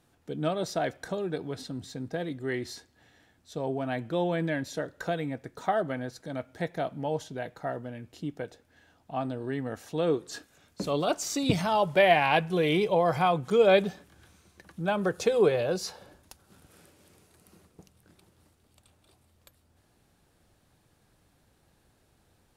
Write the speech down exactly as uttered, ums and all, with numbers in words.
But notice I've coated it with some synthetic grease, so when I go in there and start cutting at the carbon, it's going to pick up most of that carbon and keep it on the reamer flutes. So let's see how badly or how good number two is.